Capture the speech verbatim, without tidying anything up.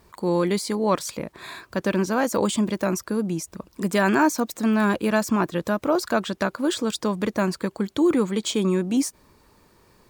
Люси Уорсли, который называется «Очень британское убийство», где она, собственно, и рассматривает вопрос, как же так вышло, что в британской культуре увлечение убийством